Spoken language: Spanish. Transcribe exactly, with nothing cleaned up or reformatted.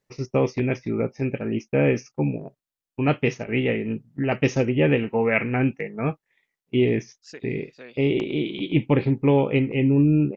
estados y una ciudad centralista es como una pesadilla, y la pesadilla del gobernante, ¿no? Y Sí, este, sí. e- y, y, por ejemplo, en, en un,